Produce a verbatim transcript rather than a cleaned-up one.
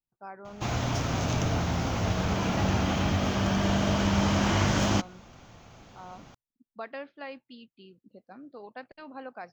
কারণ আমি butterfly P T খেতাম, তো ওটাতেও ভালো কাজ